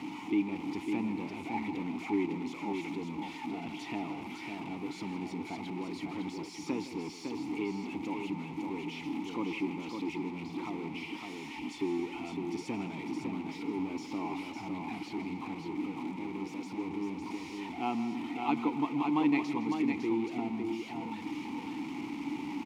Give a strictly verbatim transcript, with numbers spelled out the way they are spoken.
being a defender of academic freedom is often a tell uh, that someone is in fact a white supremacist. Says this in a document which Scottish universities are being encouraged to um, disseminate, disseminate to all their staff. Um, absolutely incredible. But that's the world we're in. Um, I've got my, my next one was going to be. Um,